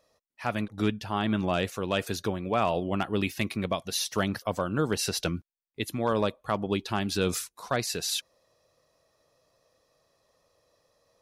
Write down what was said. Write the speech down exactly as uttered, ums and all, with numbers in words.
having a good time in life or life is going well, we're not really thinking about the strength of our nervous system. It's more like probably times of crisis.